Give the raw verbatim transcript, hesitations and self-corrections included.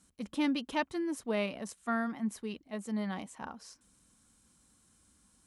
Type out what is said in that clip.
It can be kept in this way as firm and sweet as in an ice house.